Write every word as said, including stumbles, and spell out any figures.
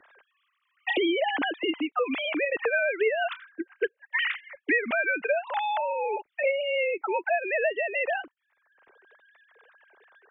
Y así sí comí mercenaria. Mi hermano trajo. Sí, como carne a la llanera.